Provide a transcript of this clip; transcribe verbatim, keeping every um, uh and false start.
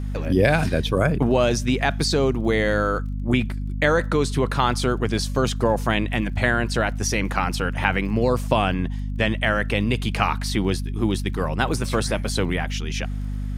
Yeah, that's right. Was the episode where we Eric goes to a concert with his first girlfriend, and the parents are at the same concert having more fun than Eric and Nikki Cox, who was who was the girl. And that was the first episode we actually shot.